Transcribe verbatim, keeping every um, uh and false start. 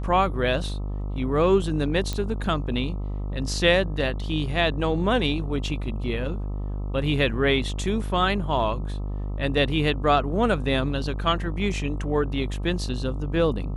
progress, he rose in the midst of the company and said that he had no money which he could give, but he had raised two fine hogs, and that he had brought one of them as a contribution toward the expenses of the building.